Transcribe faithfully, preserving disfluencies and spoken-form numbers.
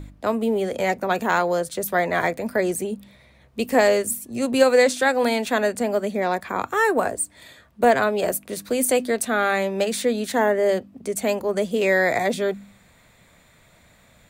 Don't be me acting like how I was just right now, acting crazy. Because you'll be over there struggling, trying to tangle the hair like how I was. But, um, yes, just please take your time. Make sure you try to detangle the hair as you're